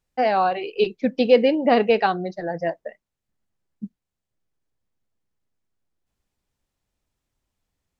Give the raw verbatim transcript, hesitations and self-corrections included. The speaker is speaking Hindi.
है और एक छुट्टी के दिन घर के काम में चला जाता है।